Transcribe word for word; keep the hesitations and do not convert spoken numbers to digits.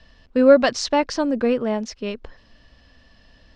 We were but specks on the great landscape.